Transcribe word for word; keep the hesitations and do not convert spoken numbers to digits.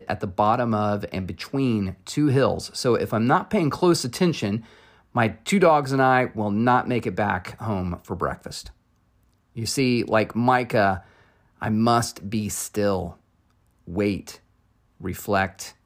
at the bottom of and between two hills. So if I'm not paying close attention, my two dogs and I will not make it back home for breakfast. You see, like Micah, I must be still, wait, reflect,